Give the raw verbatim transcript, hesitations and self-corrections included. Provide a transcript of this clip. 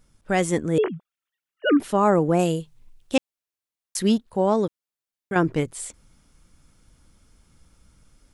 Presently, far away, came the sweet call of trumpets.